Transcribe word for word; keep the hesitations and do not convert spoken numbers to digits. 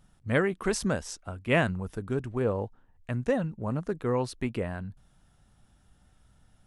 Merry Christmas, again with a good will, and then one of the girls began,